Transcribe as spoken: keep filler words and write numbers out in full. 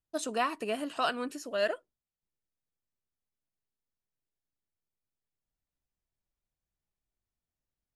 شجاعة تجاه الحقن وانتي صغيرة؟